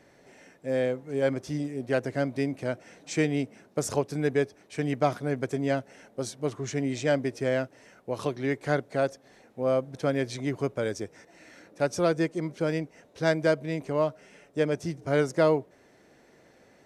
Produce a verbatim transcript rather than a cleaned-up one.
یارمەتی دیاتەکان بدەین کە شوێنی بەس خەوتن نەبێت، شوێنی باخ نەبێت بەتەنیا بەڵکو شوێنی ژیان بێتایە و خەڵک لەوێ کار بکات و بتوانێت ژینگەی خۆی پارێزێت. تا چ ڕادێک ئێمە بتوانین پلان دابنین کەەوە یارمەتی پارێزگا و